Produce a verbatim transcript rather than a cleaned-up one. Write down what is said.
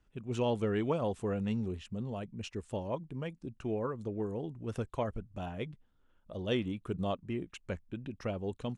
It was all very well for an Englishman like Mister Fogg to make the tour of the world with a carpet-bag. A lady could not be expected to travel comfortably